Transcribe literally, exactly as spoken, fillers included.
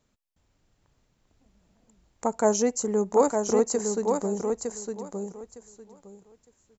покажите любовь против судьбы